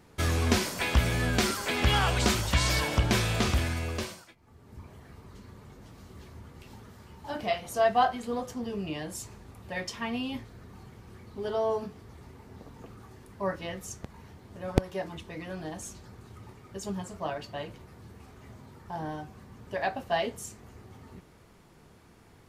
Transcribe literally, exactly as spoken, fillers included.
Okay, so I bought these little Tolumnias. They're tiny little orchids. They don't really get much bigger than this. This one has a flower spike. Uh, they're epiphytes.